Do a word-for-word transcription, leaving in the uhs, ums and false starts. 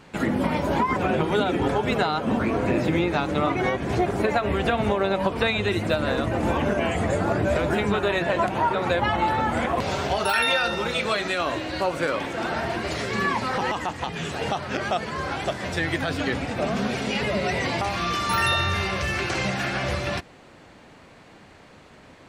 저보다 뭐 호비나 지민이나 그런 뭐 세상 물정 모르는 겁쟁이들 있잖아요. 그런 친구들이 살짝 걱정될 뿐이죠. 어, 날 위한 놀이기구가 있네요. 봐보세요. 재밌게 타시게.